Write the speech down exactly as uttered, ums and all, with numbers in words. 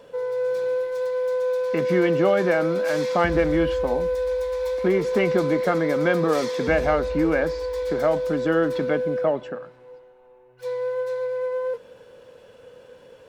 If you enjoy them and find them useful, please think of becoming a member of Tibet House U S to help preserve Tibetan culture.